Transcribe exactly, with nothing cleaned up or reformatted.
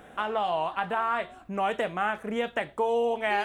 อ่ะหรออ่ะได้น้อยแต่มากเรียบแต่โก้ไง